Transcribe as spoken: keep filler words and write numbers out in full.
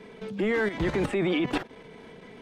Here you can see the